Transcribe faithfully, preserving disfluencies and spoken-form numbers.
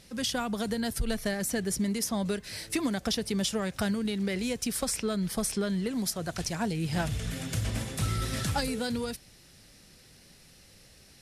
بالشعب غدا الثلاثاء السادس من ديسمبر في مناقشة مشروع قانون المالية فصلا فصلا للمصادقة عليها. أيضا